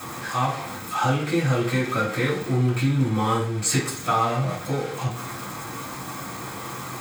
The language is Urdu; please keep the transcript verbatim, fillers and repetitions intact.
آپ ہلکے ہلکے کر کے ان کی مانسکتا کو